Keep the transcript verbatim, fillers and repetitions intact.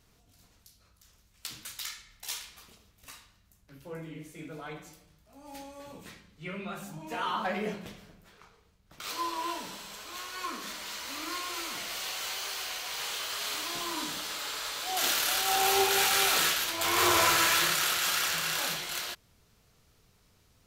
Before you see the light, oh. you must oh. die.